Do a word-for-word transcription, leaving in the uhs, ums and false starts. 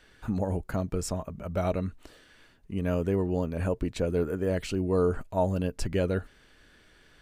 moral compass about them. You know, they were willing to help each other. They actually were all in it together.